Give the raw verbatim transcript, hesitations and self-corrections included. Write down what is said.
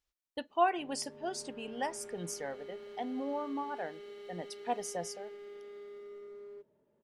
The party was supposed to be less conservative and more modern than its predecessor.